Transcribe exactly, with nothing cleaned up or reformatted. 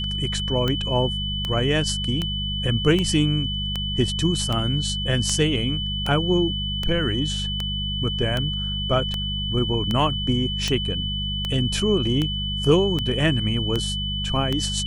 exploit of Raevski, embracing his two sons and saying, "I will perish with them, but we will not be shaken." And truly, though the enemy was twice